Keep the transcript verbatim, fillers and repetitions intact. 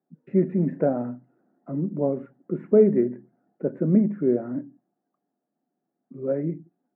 shooting star and was persuaded that a meteorite ray